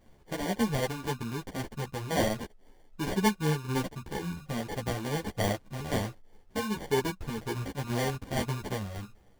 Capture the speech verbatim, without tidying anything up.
Whenever writing with the New Testament below, we should have used the most important events of our Lord's life on earth in the stated paintings of Lord Calvin Klein